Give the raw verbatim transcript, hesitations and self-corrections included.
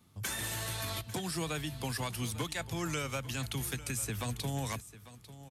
Bonjour David, bonjour à tous. Boca Paul va bientôt fêter ses vingt ans.